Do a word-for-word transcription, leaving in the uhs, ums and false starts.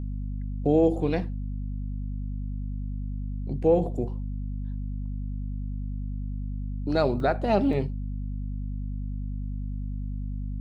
Porco, né? Um porco. Não, da terra mesmo.